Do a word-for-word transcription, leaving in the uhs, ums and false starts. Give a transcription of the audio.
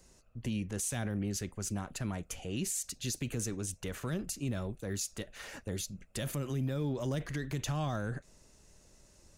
the the Saturn music was not to my taste, just because it was different. You know, there's de- there's definitely no electric guitar.